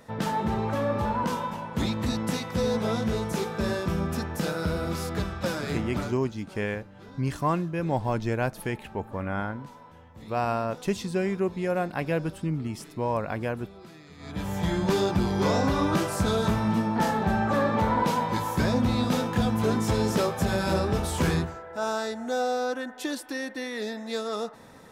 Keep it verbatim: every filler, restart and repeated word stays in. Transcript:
یک زوجی که میخوان به مهاجرت فکر بکنن و چه چیزایی رو بیارن، اگر بتونیم لیستوار، اگر بت...